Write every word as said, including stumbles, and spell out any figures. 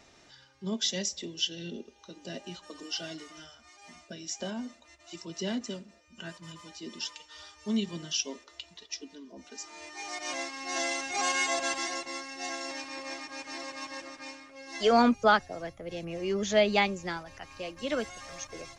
Но, к счастью, уже когда их погружали на поезда, его дядя, брат моего дедушки, он его нашел каким-то чудным образом. И он плакал в это время, и уже я не знала, как реагировать, потому что я